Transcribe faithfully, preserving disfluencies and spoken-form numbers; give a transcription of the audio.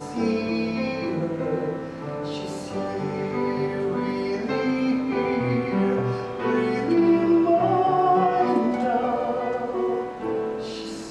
See her, she's here, really here, really mine now. She's